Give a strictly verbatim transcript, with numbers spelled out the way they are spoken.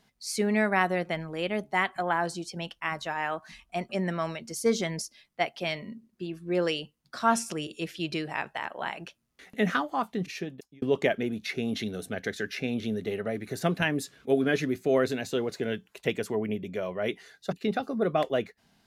sooner rather than later, that allows you to make agile and in the moment decisions that can be really costly if you do have that lag. And how often should you look at maybe changing those metrics or changing the data, right? Because sometimes what we measured before isn't necessarily what's going to take us where we need to go, right? So can you talk a little bit about like